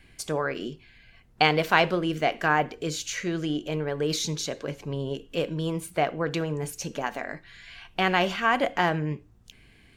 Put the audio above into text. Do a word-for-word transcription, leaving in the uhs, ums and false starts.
story. And if I believe that God is truly in relationship with me, it means that we're doing this together. And I had um,